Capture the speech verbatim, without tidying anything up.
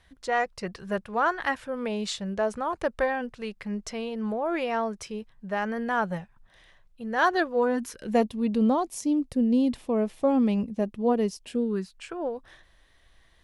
objected that one affirmation does not apparently contain more reality than another. In other words, that we do not seem to need for affirming that what is true is true,